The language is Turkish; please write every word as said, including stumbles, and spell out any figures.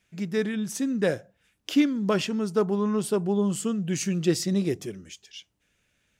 giderilsin de kim başımızda bulunursa bulunsun düşüncesini getirmiştir.